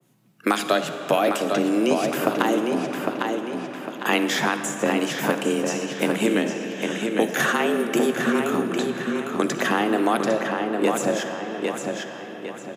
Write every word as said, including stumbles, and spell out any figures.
Macht euch Beutel, die nicht veralten, ein Schatz, der nicht vergeht, im Himmel, wo kein Dieb hinkommt und keine Motte, ihr zerstört.